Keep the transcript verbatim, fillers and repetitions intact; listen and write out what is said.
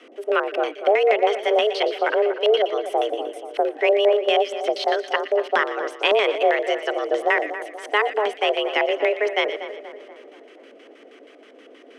SmartLink, the record destination for unbeatable savings. From premium gifts to show-stopping flowers and irresistible desserts. Start by saving thirty-three percent.